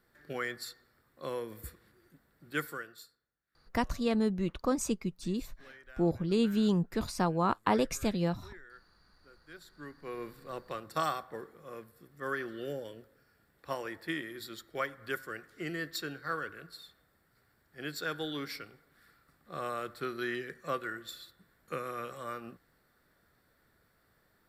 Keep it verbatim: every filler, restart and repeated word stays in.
Quatrième but consécutif pour Levin Kursawa à l'extérieur. This group of up on top of very long polites is quite different in its inheritance, in its evolution uh, to the others uh, on.